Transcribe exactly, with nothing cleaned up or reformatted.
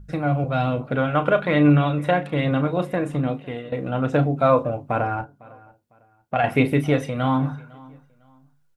Sí no he jugado, pero no creo que no sea que no me gusten, sino que no los he jugado como para, para decir si sí o si no.